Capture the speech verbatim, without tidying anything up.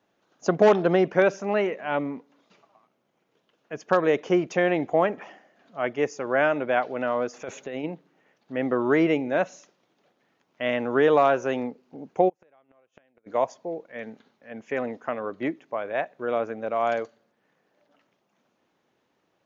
It's important to me personally. Um, it's probably a key turning point, I guess, around about when I was fifteen. I remember reading this and realizing, Paul said, I'm not ashamed of the gospel, and, and feeling kind of rebuked by that, realizing that I